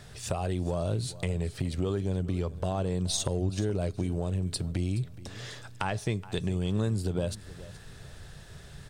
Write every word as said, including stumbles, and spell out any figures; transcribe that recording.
thought he was, and if he's really going to be a bought-in soldier like we want him to be, I think that New England's the best.